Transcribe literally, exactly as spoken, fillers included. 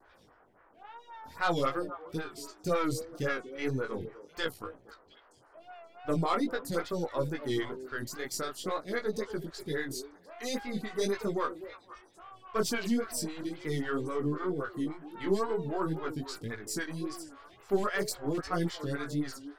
However, this does get a little different. The money potential of the game creates an exceptional and addictive experience if you can get it to work. But should you exceed in getting your load order working, you are rewarded with expanded cities, four x wartime strategies,